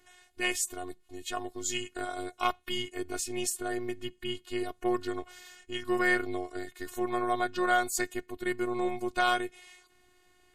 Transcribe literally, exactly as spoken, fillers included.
destra, diciamo così, eh, A P e da sinistra M D P che appoggiano il governo, eh, che formano la maggioranza e che potrebbero non votare